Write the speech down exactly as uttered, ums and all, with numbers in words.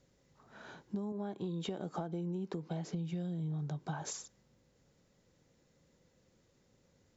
No one injured according to passengers on the bus.